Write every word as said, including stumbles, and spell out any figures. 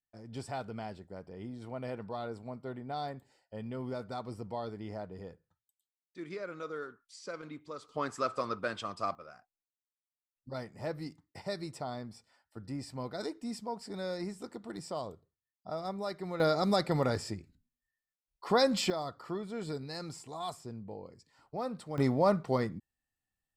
uh, just had the magic that day. He just went ahead and brought his one thirty-nine and knew that that was the bar that he had to hit. Dude, he had another seventy plus points left on the bench on top of that. Right. Heavy, heavy times for D Smoke. I think D Smoke's gonna, he's looking pretty solid. Uh, I'm liking what I, I'm liking what I see. Crenshaw Cruisers and them Slauson boys. one twenty-one point